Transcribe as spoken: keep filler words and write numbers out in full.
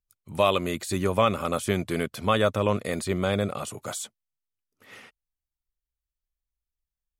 valmiiksi jo vanhana syntynyt majatalon ensimmäinen asukas.